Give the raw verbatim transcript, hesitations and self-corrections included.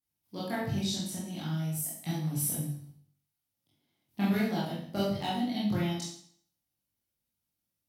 Look our patients in the eyes and listen. Number eleven, both Evan and Brand